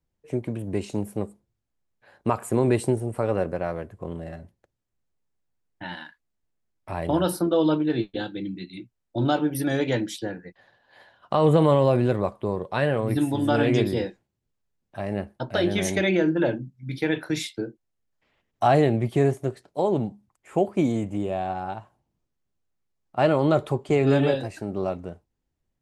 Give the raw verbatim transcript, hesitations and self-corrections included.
Çünkü biz beşinci sınıf, maksimum beşinci sınıfa kadar beraberdik onunla yani. He. Aynen. Sonrasında olabilir ya benim dediğim. Onlar bir bizim eve gelmişlerdi. Aa, o zaman olabilir bak, doğru. Aynen, o Bizim ikisi bizim bundan eve önceki geliyor. ev. Aynen. Hatta Aynen iki üç aynen. kere geldiler. Bir kere kıştı. Aynen, bir keresinde kışt- oğlum çok iyiydi ya. Aynen, onlar Toki evlerine Böyle taşındılardı.